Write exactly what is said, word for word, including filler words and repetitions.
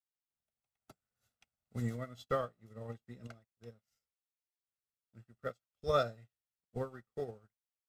when you want to start, you would always be in like this. And if you press play or record,